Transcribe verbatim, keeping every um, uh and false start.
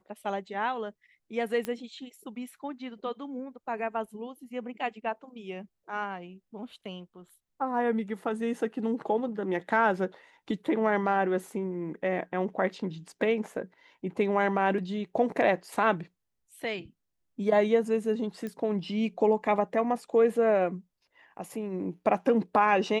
para a sala de aula e às vezes a gente subia escondido, todo mundo pagava as luzes e ia brincar de gato-mia. Ai, bons tempos. Ai, amiga, eu fazia isso aqui num cômodo da minha casa, que tem um armário assim, é, é um quartinho de despensa, e tem um armário de concreto, sabe? Sei. E aí, às vezes, a gente se escondia e colocava até umas coisas assim, para tampar a gente.